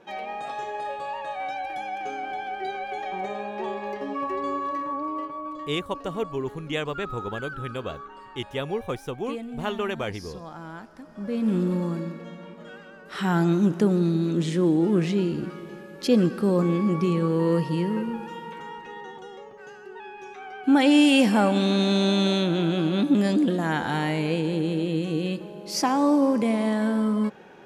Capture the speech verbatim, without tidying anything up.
এই সপ্তাহত বৰষুণ দিয়াৰ বাবে ভগৱানক ধন্যবাদ। এতিয়া মোৰ শস্যবোৰ ভালদৰে বাঢ়িব। Mây hồng ngừng lại sau đèo